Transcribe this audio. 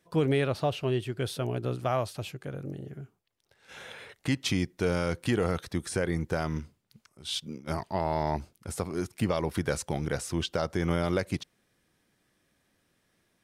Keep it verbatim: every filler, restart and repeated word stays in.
Akkor miért azt hasonlítjuk össze majd a választások eredményével? Kicsit kiröhögtük szerintem a, ezt a kiváló Fidesz kongresszust, tehát én olyan lekicsit